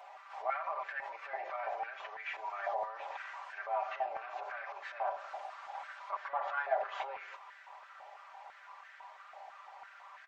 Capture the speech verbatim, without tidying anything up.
Well, it'll take me thirty-five minutes to refuel my horse and about ten minutes to pack and sell. Of course, I never sleep.